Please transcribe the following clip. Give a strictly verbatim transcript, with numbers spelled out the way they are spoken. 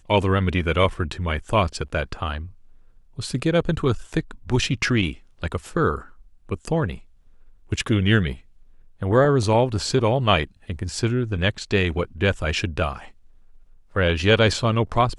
All the remedy that offered to my thoughts at that time was to get up into a thick, bushy tree, like a fir, but thorny, which grew near me, and where I resolved to sit all night and consider the next day what death I should die. For as yet I saw no prospect